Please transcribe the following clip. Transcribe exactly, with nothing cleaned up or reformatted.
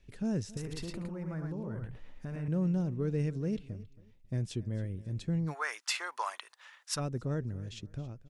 Because they have taken away my Lord, and I know not where they have laid him, answered Mary, and turning away, tear-blinded, saw the gardener as she thought.